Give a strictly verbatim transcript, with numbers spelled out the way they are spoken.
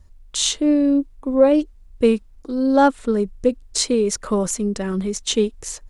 two great big lovely big tears coursing down his cheeks.